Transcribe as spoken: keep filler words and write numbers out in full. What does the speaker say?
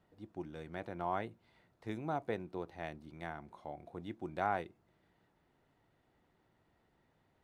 ญี่ปุ่นเลยแม้แต่น้อยถึงมาเป็นตัวแทนหญิงงามของคนญี่ปุ่นได้